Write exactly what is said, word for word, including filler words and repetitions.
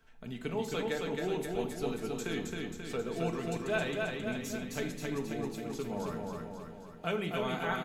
And you can also, you can also get rewards points delivered too, too, so the ordering today means some tasty rewards for tomorrow. Only via app.